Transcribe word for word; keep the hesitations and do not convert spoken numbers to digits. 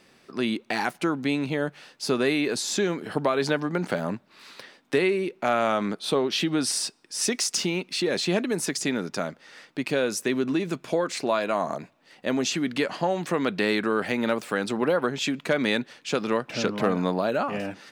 after being here. So they assume her body's never been found. They, um, so she was sixteen. She, yeah, she had to have been sixteen at the time because they would leave the porch light on. And when she would get home from a date or hanging out with friends or whatever, she would come in, shut the door, turn, shut, turn the light off. Yeah.